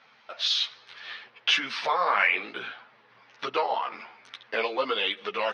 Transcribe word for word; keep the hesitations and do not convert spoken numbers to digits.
to find the dawn and eliminate the dark.